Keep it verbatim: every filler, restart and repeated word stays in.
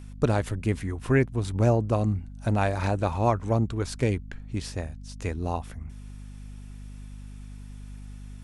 "But I forgive you, for it was well done, and I had a hard run to escape," he said, still laughing.